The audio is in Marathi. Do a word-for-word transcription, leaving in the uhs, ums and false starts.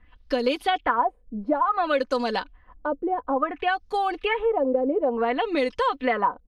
कलेचा तास जाम आवडतो मला. आपल्या आवडत्या कोणत्याही रंगाने रंगवायला मिळतं आपल्याला.